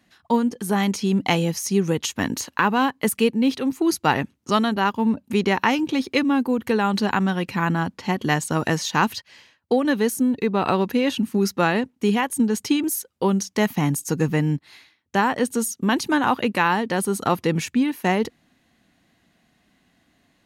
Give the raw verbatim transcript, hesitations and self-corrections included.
und sein Team A F C Richmond. Aber es geht nicht um Fußball, sondern darum, wie der eigentlich immer gut gelaunte Amerikaner Ted Lasso es schafft, ohne Wissen über europäischen Fußball die Herzen des Teams und der Fans zu gewinnen. Da ist es manchmal auch egal, dass es auf dem Spielfeld